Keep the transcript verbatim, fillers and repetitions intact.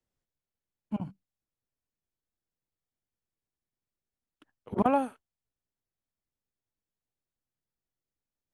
Mm. Voilà.